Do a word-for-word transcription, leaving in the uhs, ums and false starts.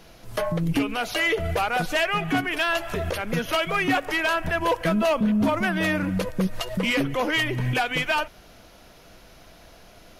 Yo nací para ser un caminante, también soy muy aspirante buscando mi porvenir, y escogí la vida.